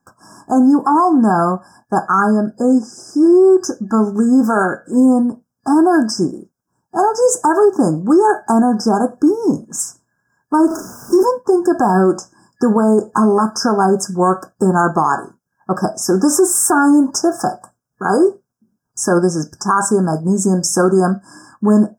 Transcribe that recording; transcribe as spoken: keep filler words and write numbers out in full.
And you all know that I am a huge believer in energy. Energy is everything. We are energetic beings. Like, even think about the way electrolytes work in our body. Okay, so this is scientific, right? So this is potassium, magnesium, sodium. When